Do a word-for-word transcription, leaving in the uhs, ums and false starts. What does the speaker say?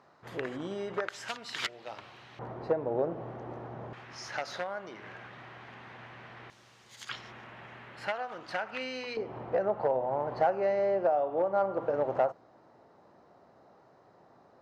이백삼십오 강. 제목은 사소한 일. 사람은 자기 빼놓고 자기가 원하는 거 빼놓고 다